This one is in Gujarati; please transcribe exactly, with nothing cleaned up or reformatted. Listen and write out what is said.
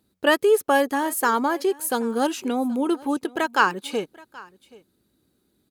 પ્રતિસ્પર્ધા સામાજિક સંઘર્ષનો મૂળભૂત પ્રકાર છે.